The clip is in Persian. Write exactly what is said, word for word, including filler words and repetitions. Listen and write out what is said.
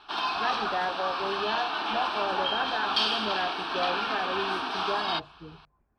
ولی در واقعیت ما غالبا در حال مربیگری برای یکدیگر هستیم.